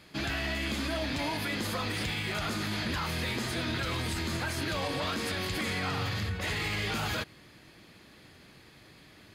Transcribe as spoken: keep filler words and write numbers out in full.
Ain't no moving from here, nothing to lose, has no one to fear.